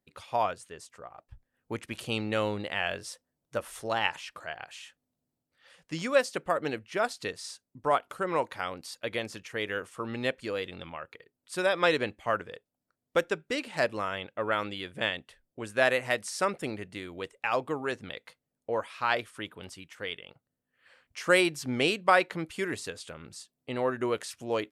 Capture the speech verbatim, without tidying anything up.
caused this drop, which became known as the flash crash. The U S Department of Justice brought criminal counts against the trader for manipulating the market, so that might have been part of it. But the big headline around the event was that it had something to do with algorithmic or high-frequency trading, trades made by computer systems in order to exploit